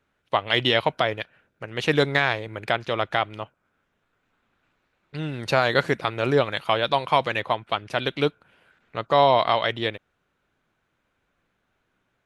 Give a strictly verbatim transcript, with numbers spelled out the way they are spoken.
ฝังไอเดียเข้าไปเนี่ยมันไม่ใช่เรื่องง่ายเหมือนการโจรกรรมเนาะอืมใช่ก็คือตามเนื้อเรื่องเนี่ยเขาจะต้องเข้าไปในความฝันชั้นลึกๆแล้วก็เอาไอเดียเนี่ย